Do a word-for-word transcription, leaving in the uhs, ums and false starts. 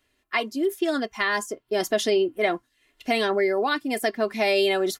I do feel in the past, you know, especially, you know, depending on where you're walking, it's like, okay, you know, we just